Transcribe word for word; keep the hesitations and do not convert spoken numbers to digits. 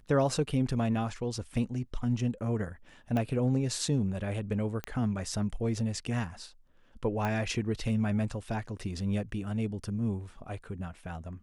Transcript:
There also came to my nostrils a faintly pungent odor, and I could only assume that I had been overcome by some poisonous gas. But why I should retain my mental faculties and yet be unable to move, I could not fathom.